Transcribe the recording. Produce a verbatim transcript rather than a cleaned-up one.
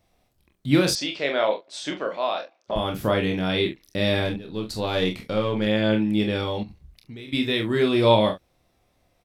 U S C came out super hot on Friday night, and it looked like, oh man, you know, maybe they really are